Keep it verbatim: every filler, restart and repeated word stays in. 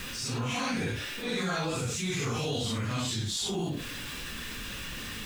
So we're trying to figure out what the future holds when it comes to school